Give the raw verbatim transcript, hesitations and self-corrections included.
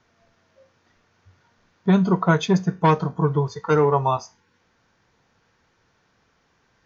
Pentru că aceste patru producții care au rămas